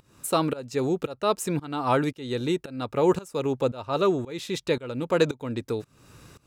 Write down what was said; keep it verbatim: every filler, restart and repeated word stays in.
ಸಾಮ್ರಾಜ್ಯವು ಪ್ರತಾಪ್ ಸಿಂಹನ ಆಳ್ವಿಕೆಯಲ್ಲಿ ತನ್ನ ಪ್ರೌಢ ಸ್ವರೂಪದ ಹಲವು ವೈಶಿಷ್ಟ್ಯಗಳನ್ನು ಪಡೆದುಕೊಂಡಿತು.